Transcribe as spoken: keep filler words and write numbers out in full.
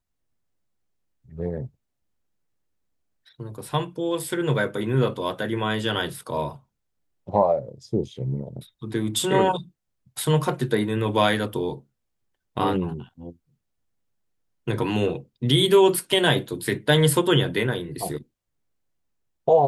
ね。なんか散歩をするのがやっぱ犬だと当たり前じゃないですか。はい。そうですよね。で、うちの、その飼ってた犬の場合だと、あの、うん。なんかもう、リードをつけないと絶対に外には出ないんですあ、よ。